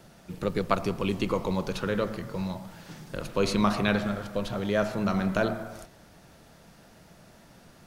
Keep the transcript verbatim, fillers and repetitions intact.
El propio partido político como tesorero, que como os podéis imaginar es una responsabilidad fundamental.